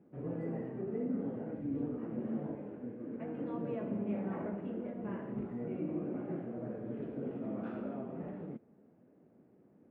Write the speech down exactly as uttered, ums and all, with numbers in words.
I think I'll be able to hear and I'll repeat it back to